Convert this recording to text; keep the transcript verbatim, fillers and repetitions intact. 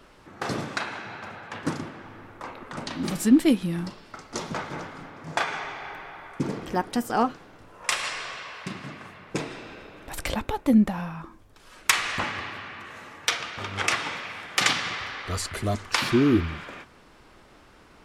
Wo sind wir hier? Klappt das auch? Was klappert denn da? Das klappt schön.